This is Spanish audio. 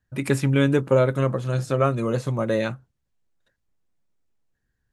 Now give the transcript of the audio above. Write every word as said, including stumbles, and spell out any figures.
ti que simplemente por hablar con la persona que está hablando, igual eso marea.